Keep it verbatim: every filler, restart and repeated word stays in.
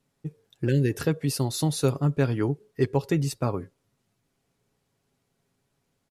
L'un des très puissants censeurs impériaux est porté disparu.